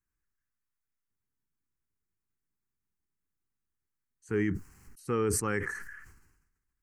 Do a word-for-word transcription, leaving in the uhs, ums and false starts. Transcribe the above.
So you, so it's like